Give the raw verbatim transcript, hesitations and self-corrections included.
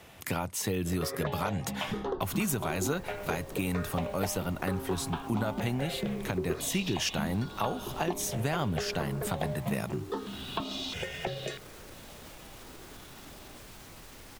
Grad Celsius gebrannt. Auf diese Weise, weitgehend von äußeren Einflüssen unabhängig, kann der Ziegelstein auch als Wärmestein verwendet werden.